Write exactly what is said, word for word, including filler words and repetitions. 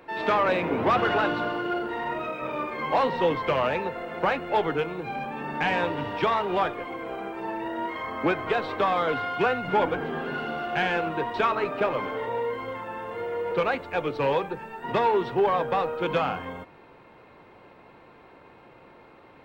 starring Robert Lansing. Also starring Frank Overton and John Larkin, with guest stars Glenn Corbett and Sally Kellerman. Tonight's episode, Those Who Are About to Die.